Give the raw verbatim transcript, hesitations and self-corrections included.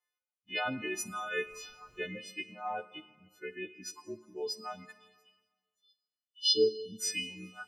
Die Anwesenheit der mächtigen Adligen verwehrt die skrupellosen Angreifer. Schurken ziehen